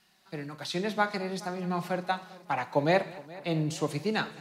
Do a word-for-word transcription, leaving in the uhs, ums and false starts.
pero en ocasiones va a querer esta misma oferta para comer en su oficina.